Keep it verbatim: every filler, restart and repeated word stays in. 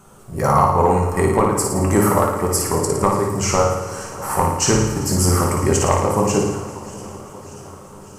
Ja, warum PayPal jetzt ungefragt plötzlich WhatsApp-Nachrichten schreibt von Chip, beziehungsweise von Tobias Stadler von Chip.